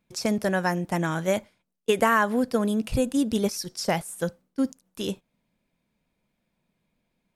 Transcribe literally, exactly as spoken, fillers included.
centonovantanove ed ha avuto un incredibile successo. Tutti